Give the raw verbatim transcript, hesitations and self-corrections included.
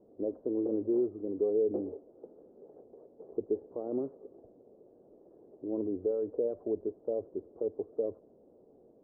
Next thing we're going to do is we're going to go ahead and put this primer. You want to be very careful with this stuff, this purple stuff